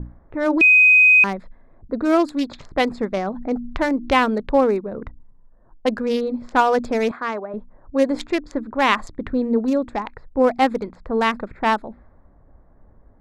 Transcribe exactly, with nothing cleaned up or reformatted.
After a week drive, the girls reached Spencervale and turned down the Torrey Road, a green, solitary highway where the strips of grass between the wheel tracks bore evidence to lack of travel.